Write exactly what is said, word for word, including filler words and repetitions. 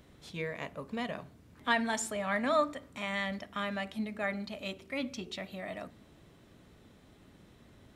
here at Oak Meadow. I'm Leslie Arnold, and I'm a kindergarten to eighth grade teacher here at Oak Meadow.